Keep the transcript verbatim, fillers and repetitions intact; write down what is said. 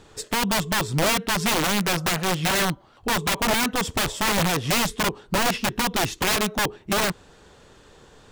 Estudos dos mitos e lendas da região. Os documentos possuem registro no Instituto Histórico e